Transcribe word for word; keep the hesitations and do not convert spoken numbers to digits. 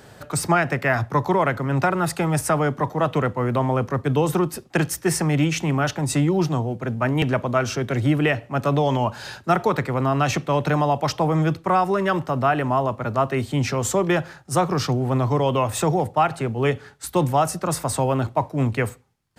Косметики. Прокурори Комінтернівської місцевої прокуратури повідомили про підозру тридцятисемирічній мешканці Южного у придбанні для подальшої торгівлі метадону. Наркотики вона начебто отримала поштовим відправленням та далі мала передати їх іншій особі за грошову винагороду. Всього в партії були сто двадцять розфасованих пакунків.